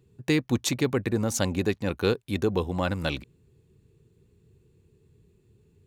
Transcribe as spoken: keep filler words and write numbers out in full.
നേരത്തെ പുച്ഛിക്കപ്പെട്ടിരുന്ന സംഗീതജ്ഞർക്ക് ഇത് ബഹുമാനം നൽകി.